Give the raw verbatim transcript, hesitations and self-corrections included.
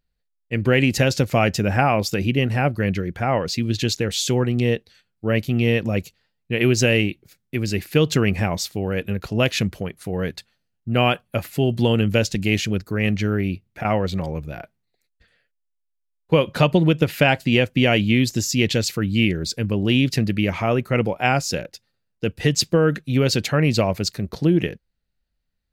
And Brady testified to the House that he didn't have grand jury powers. He was just there sorting it, ranking it. Like, you know, it was a it was a filtering house for it and a collection point for it, not a full-blown investigation with grand jury powers and all of that. Quote, coupled with the fact the F B I used the C H S for years and believed him to be a highly credible asset, the Pittsburgh U S Attorney's Office concluded